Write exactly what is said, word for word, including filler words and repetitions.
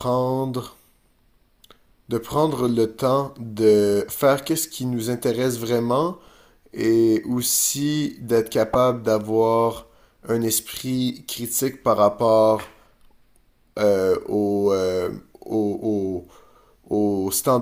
prendre, de prendre le temps de faire qu'est-ce qui nous intéresse vraiment et aussi d'être capable d'avoir un esprit critique par rapport euh, au, euh, au, au, au standard